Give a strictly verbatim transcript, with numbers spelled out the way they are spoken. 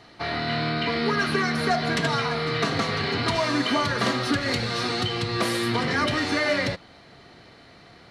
Winners are accepted tonight. No one requires some change, but every day.